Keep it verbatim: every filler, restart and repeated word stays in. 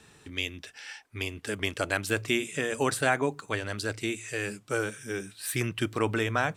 mint, mint, mint a nemzeti országok, vagy a nemzeti szintű problémák.